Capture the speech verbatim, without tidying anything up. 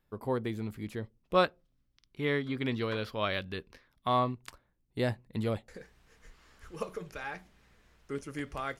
record these in the future. But here, you can enjoy this while I edit it. Um, yeah, enjoy. Welcome back. Booth Review Podcast.